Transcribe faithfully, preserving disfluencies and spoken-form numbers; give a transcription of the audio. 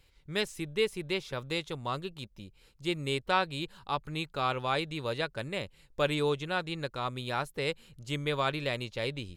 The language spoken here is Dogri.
में सिद्धे-सिद्धे शब्दें च मंग कीती जे नेता गी अपनी कार्रवाई दी वजह कन्नै परियोजना दी नकामी आस्तै जिम्मेवारी लैनी चाहिदी ही।